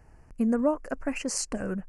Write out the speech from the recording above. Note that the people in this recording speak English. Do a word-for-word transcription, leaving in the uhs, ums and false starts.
In the rock a precious stone,